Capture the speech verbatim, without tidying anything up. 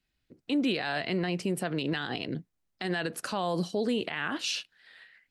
India in nineteen seventy-nine, and that it's called Holy Ash.